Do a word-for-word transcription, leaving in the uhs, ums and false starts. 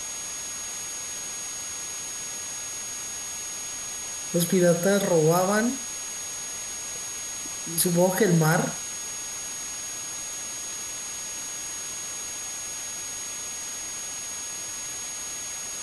Los piratas robaban, supongo que el mar.